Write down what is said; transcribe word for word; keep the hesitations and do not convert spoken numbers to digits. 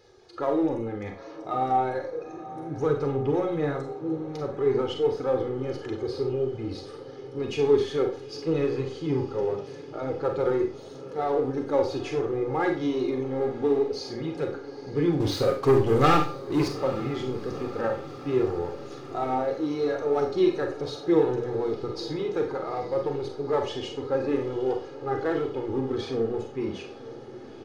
колоннами. А в этом доме произошло сразу несколько самоубийств. Началось все с князя Хилкова, который увлекался черной магией, и у него был свиток Брюса, колдуна и сподвижника Петра Первого. И лакей как-то спер у него этот свиток, а потом, испугавшись, что хозяин его накажет, он выбросил его в печь.